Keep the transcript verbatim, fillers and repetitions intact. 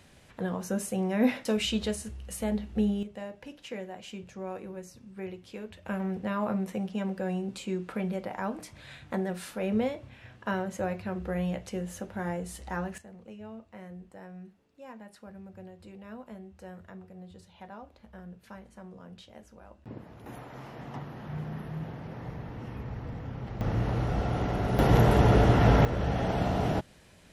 and also singer. So she just sent me the picture that she drew. It was really cute. Um, now I'm thinking I'm going to print it out and then frame it uh, so I can bring it to surprise Alex and Leo. And um, yeah, that's what I'm gonna do now. And uh, I'm gonna just head out and find some lunch as well.